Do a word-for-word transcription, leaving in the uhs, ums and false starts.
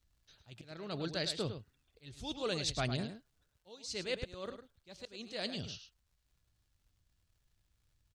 Hay que darle una vuelta a esto. El fútbol en España hoy se ve peor que hace veinte años.